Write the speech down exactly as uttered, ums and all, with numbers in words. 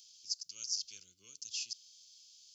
двадцать первый год, отчислить